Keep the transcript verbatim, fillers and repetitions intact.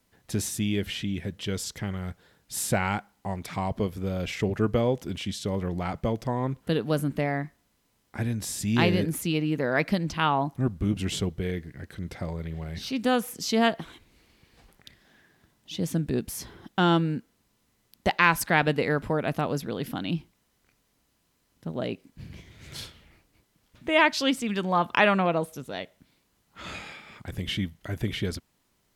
to see if she had just kind of sat on top of the shoulder belt and she still had her lap belt on. But it wasn't there. I didn't see it. I didn't see it either. I couldn't tell. Her boobs are so big. I couldn't tell anyway. She does. She had. She has some boobs. Um, the ass grab at the airport I thought was really funny. The like. They actually seemed in love. I don't know what else to say. I think she. I think she has.